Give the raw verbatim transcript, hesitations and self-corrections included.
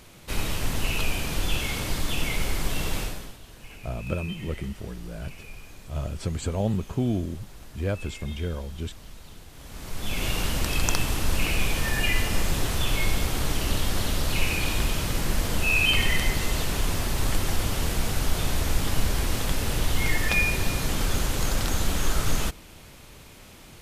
Uh, but I'm looking forward to that. Uh, somebody said, on the cool, Jeff is from Gerald. Just